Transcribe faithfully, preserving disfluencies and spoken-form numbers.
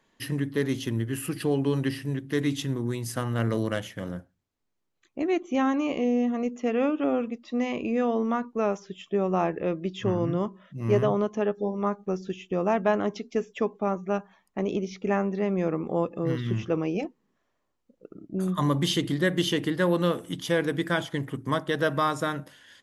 düşündükleri için mi, bir suç olduğunu düşündükleri için mi bu insanlarla uğraşıyorlar? Evet, yani, eee, hani, terör örgütüne üye olmakla suçluyorlar, eee, Hı hı. birçoğunu Hı ya da hı. ona taraf olmakla suçluyorlar. Ben açıkçası çok fazla, hani, ilişkilendiremiyorum o, ııı, Hı. suçlamayı. Imm, Ama bir şekilde bir şekilde onu içeride birkaç gün tutmak ya da bazen